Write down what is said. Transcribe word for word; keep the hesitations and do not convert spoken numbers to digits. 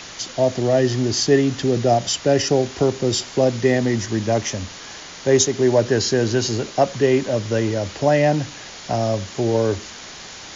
authorizing the city to adopt special purpose flood damage reduction. Basically what this is, this is an update of the uh, plan uh, for